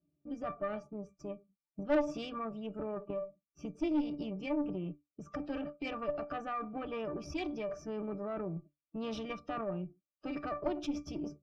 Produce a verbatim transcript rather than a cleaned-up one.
безопасности, два сейма в Европе, Сицилии и Венгрии, из которых первый оказал более усердия к своему двору, нежели второй, только отчасти